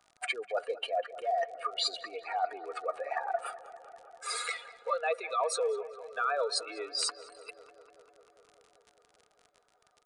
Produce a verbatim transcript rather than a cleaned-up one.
after what they can't get versus being happy with what they have. Well, and I think also Niles is